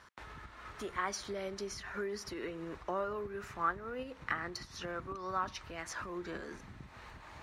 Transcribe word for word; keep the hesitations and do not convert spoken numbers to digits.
The island is host to an oil refinery and several large gas holders.